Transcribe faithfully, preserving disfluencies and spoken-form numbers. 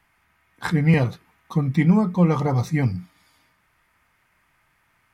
Genial, continúa con la grabación.